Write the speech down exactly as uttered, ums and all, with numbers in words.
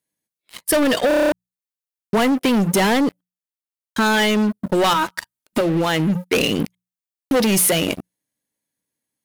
So in order one thing done, time block the one thing. What he's saying.